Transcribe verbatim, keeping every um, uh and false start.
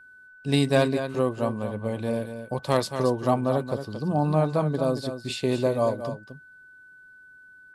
liderlik programları, böyle o tarz programlara katıldım. Onlardan birazcık bir şeyler aldım.